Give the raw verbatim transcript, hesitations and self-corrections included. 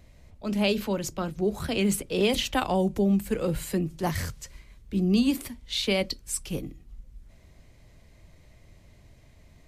und haben vor ein paar Wochen ihr erstes Album veröffentlicht, Beneath Shed Skin.